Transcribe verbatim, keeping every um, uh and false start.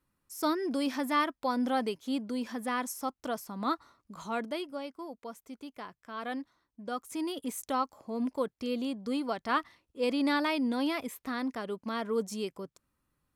सन् दुई हजार पन्ध्रदेखि दुई हजार सत्रसम्म घट्दै गएको उपस्थितिका कारण दक्षिणी स्टकहोमको टेली दुईवटा एरिनालाई नयाँ स्थानका रूपमा रोजिएको थियो।